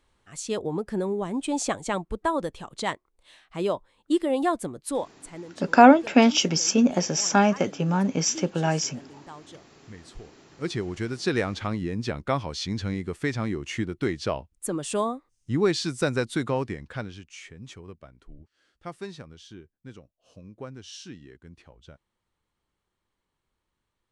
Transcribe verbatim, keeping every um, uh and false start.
哪些我们可能完全想象不到的挑战，还有一个人要怎么做才能。The current trend should be seen as a sign that demand is stabilizing. 没错，而且我觉得这两场演讲刚好形成一个非常有趣的对照。怎么说？一位是站在最高点看的是全球的版图，他分享的是那种宏观的视野跟挑战。